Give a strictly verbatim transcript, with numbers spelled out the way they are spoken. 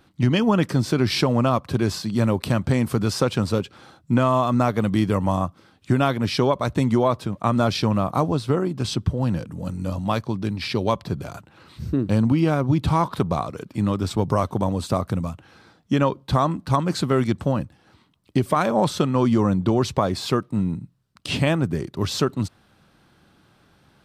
you may want to consider showing up to this, you know, campaign for this such and such. No, I'm not going to be there, Ma. You're not going to show up? I think you ought to. I'm not showing up. I was very disappointed when uh, Michael didn't show up to that. Hmm. And we uh, we talked about it. You know, this is what Barack Obama was talking about. You know, Tom Tom makes a very good point. If I also know you're endorsed by a certain candidate or certain